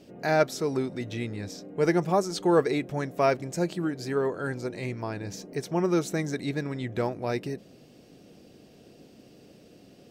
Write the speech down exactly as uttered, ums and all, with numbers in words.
Absolutely genius. With a composite score of eight point five, Kentucky Route Zero earns an A minus. It's one of those things that even when you don't like it,